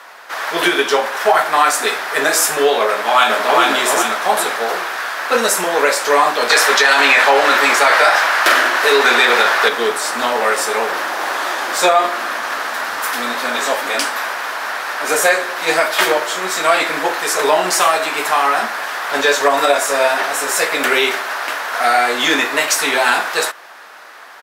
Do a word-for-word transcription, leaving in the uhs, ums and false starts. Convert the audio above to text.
will do the job quite nicely in a smaller environment. I wouldn't use this in a concert hall, but in a small restaurant or just for jamming at home and things like that, it'll deliver the, the goods, no worries at all. So, I'm going to turn this off again. As I said, you have two options. You know, you can hook this alongside your guitar amp and just run it as a, as a secondary uh, unit next to your amp. Just